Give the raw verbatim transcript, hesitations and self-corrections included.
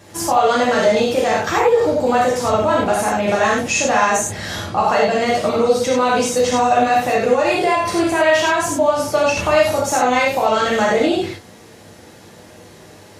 فعالان مدنی که در قید حکومت طالبان به سر میبرند شده است. آقای بنت امروز جمعه بیست و چهارم فوریه در توییترش از بازداشت‌های خودسرانه فعالان مدنی